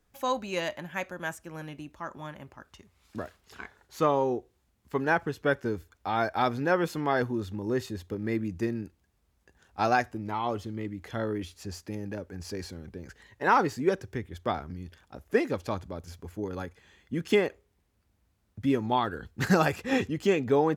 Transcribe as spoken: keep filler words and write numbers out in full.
Phobia and hypermasculinity, part one and part two. Right. All right. So from that perspective, I, I was never somebody who was malicious, but maybe didn't, I lacked the knowledge and maybe courage to stand up and say certain things. And obviously you have to pick your spot. I mean, I think I've talked about this before. Like, you can't be a martyr. Like, you can't go